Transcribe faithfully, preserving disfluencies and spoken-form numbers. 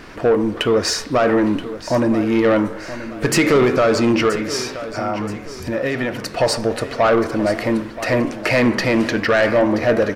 important to us later in, on in the year, and particularly with those injuries, um, you know, even if it's possible to play with them, they can tend, can tend to drag on. We had that